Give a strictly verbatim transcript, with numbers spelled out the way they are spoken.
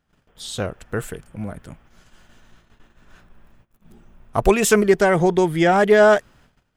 Certo, perfeito. Vamos lá então. A Polícia Militar Rodoviária